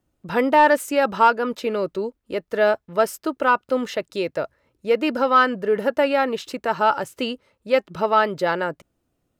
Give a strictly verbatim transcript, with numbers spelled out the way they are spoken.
भण्डारस्य भागं चिनोतु यत्र वस्तु प्राप्तुं शक्येत, यदि भवान् दृढतया निश्चितः अस्ति यत् भवान् जानाति।